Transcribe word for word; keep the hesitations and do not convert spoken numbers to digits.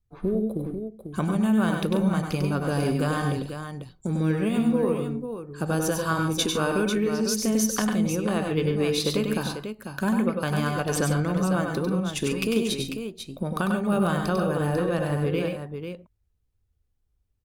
huku hamwe n'abantu b'omu matemba ga Uganda omu rurembo orwo abazahambuki ba Road Resistance Army niyo baabire nibeshereka kandi bakanyangaraza munonga abantu b'omu kicweka eki konka n'obwo abantu abo barabe barabire